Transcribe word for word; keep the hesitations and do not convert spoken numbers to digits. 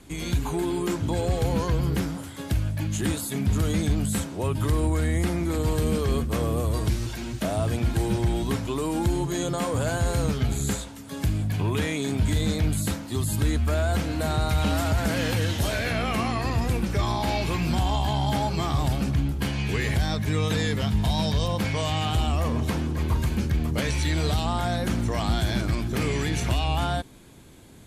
Equal we're born, chasing dreams while growing up, having all the globe in our hands, playing games till sleep at night. Well, gone the moment we have to live all apart, facing life, trying to reach high.